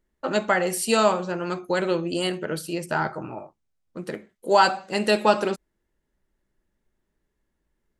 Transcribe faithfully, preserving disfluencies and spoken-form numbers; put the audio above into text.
Me pareció, o sea, no me acuerdo bien, pero sí estaba como entre cuatro, entre cuatro.